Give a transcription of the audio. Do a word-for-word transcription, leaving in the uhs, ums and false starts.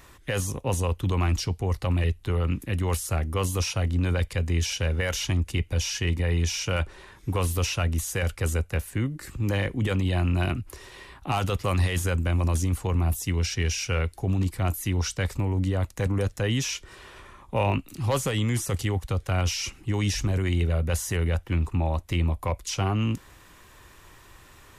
Ez az a tudománycsoport, amelytől egy ország gazdasági növekedése, versenyképessége és gazdasági szerkezete függ, de ugyanilyen áldatlan helyzetben van az információs és kommunikációs technológiák területe is. A hazai műszaki oktatás jó ismerőjével beszélgetünk ma a téma kapcsán.